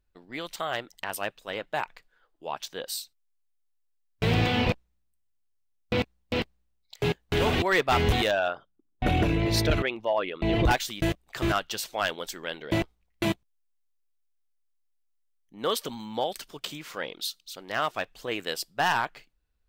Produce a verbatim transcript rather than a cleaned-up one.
in real time as I play it back. Watch this. Don't worry about the uh, stuttering volume. It will actually come out just fine once we render it. Notice the multiple keyframes. So now if I play this back,